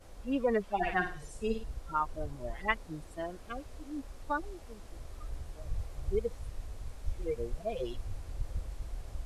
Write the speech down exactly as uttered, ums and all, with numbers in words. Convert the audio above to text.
Even if I have to speak to them or Atkinson, I couldn't find them. This straight away.